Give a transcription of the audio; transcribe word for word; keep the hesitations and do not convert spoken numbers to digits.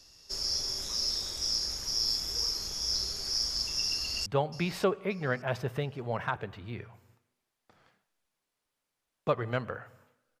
Don't be so ignorant as to think it won't happen to you. But remember,